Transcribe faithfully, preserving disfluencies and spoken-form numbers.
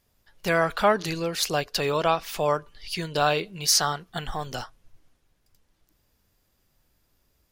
There are car dealers like Toyota, Ford, Hyundai, Nissan and Honda.